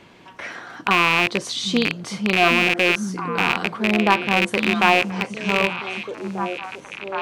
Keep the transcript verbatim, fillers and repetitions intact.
uh, just sheet, you know, one of those uh, aquarium backgrounds that you buy at Petco.